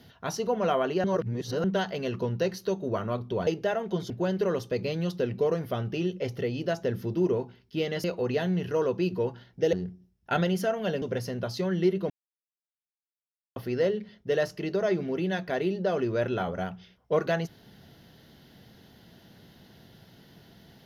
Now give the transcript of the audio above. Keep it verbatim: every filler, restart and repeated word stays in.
así como la valía enorme en el contexto cubano actual. Deleitaron con su encuentro los pequeños del coro infantil Estrellitas del Futuro, quienes de Orián Rolo Pico de amenizaron en su presentación lírico Fidel de la escritora yumurina Carilda Oliver Labra. Organiz